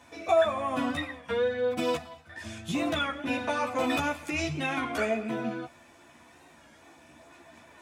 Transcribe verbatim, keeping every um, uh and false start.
Oh, you knock me off of my feet now, baby.